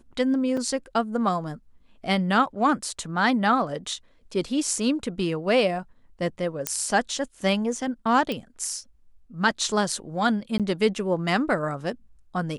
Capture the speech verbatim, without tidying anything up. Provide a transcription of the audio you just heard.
in the music of the moment, and not once, to my knowledge, did he seem to be aware that there was such a thing as an audience, much less one individual member of it on the